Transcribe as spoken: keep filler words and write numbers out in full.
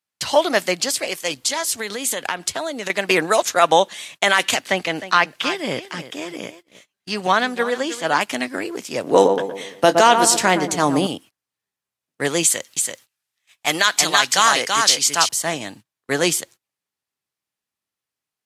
told them if they just if they just release it, I'm telling you, they're going to be in real trouble. And I kept thinking, I get it, I get it. You want them to release it. I can agree with you. Well, but God was trying to tell me, release it. And not till I got it did she stop saying, release it.